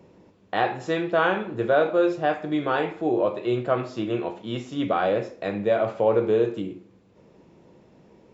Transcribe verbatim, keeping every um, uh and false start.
at the same time developers have to be mindful of the income ceiling of E C buyers and their affordability